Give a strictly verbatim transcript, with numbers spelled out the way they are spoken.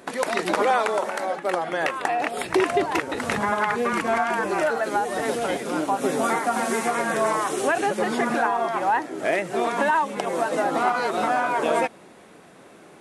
Bravo! Bella merda! Guarda se c'è Claudio, eh? Eh? Claudio quando arriva.